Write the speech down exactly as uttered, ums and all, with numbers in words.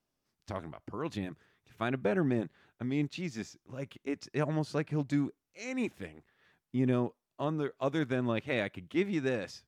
Talking about Pearl Jam, you can find a better man. I mean, Jesus, like it's almost like he'll do anything, you know, on the other than like, hey, I could give you this,